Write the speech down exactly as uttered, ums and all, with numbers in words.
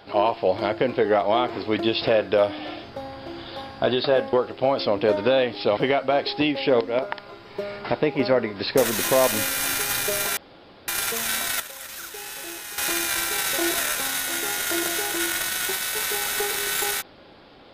Awful. I couldn't figure out why, because we just had, uh, I just had worked a points on it the other day. So we got back, Steve showed up. I think he's already discovered the problem.